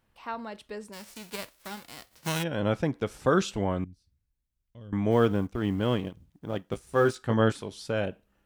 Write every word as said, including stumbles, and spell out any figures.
how much business you get from it. Oh yeah, and I think the first ones are more than three million. Like the first commercial set